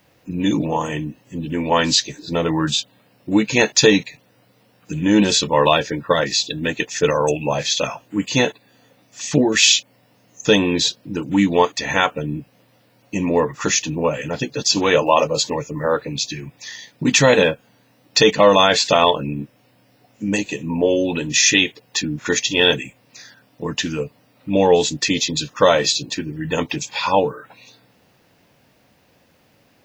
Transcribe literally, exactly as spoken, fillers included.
new wine into new wineskins. In other words, we can't take the newness of our life in Christ and make it fit our old lifestyle. We can't force things that we want to happen in more of a Christian way. And I think that's the way a lot of us North Americans do. We try to take our lifestyle and make it mold and shape to Christianity, or to the morals and teachings of Christ, and to the redemptive power